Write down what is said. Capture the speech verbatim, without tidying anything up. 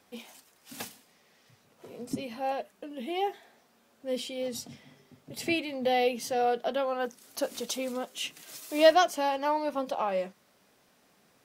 You can see her under here. There she is. It's feeding day, so I don't want to touch her too much. But yeah, that's her. Now we'll move on to Aya.